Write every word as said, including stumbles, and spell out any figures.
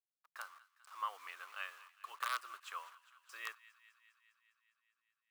干他妈我没人爱了，我跟他这么久，这些